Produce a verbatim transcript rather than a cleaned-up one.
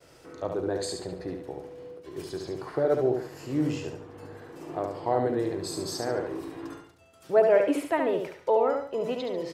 of the Mexican people. It's this incredible fusion of harmony and sincerity. Whether Hispanic or indigenous,